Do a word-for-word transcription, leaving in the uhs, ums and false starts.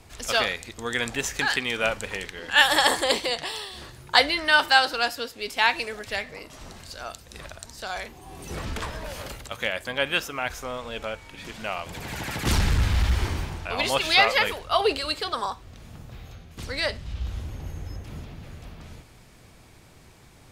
So, okay, we're gonna discontinue that behavior. I didn't know if that was what I was supposed to be attacking or protecting. So, yeah. Sorry. Okay, I think I just am accidentally about to shoot. No. I'm I we almost just, we shot, like... to, oh, we, we killed them all. We're good.